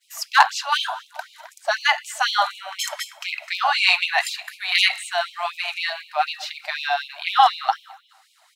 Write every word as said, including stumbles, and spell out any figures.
spatula. So let's um, get going and actually create some raw vegan butter chicken. Yum!